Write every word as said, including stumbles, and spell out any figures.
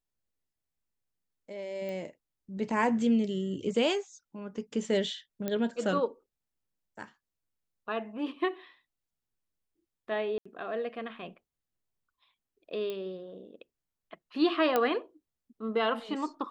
آه بتعدي من الازاز وما تتكسرش من غير ما تكسره. الضوء. صح. ودي طيب اقول لك انا حاجه. إيه في حيوان ما بيعرفش ماشي. ينط